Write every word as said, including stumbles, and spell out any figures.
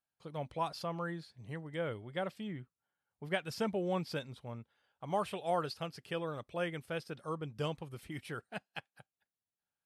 Clicked on plot summaries, and here we go. We got a few. We've got the simple one-sentence one. A martial artist hunts a killer in a plague-infested urban dump of the future.